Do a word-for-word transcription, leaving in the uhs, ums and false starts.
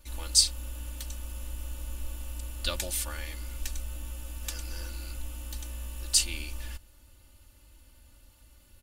sequence, double frame, and then the T.